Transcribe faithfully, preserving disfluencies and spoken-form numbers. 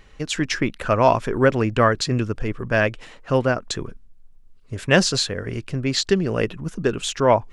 Its retreat cut off, it readily darts into the paper bag held out to it. If necessary, it can be stimulated with a bit of straw.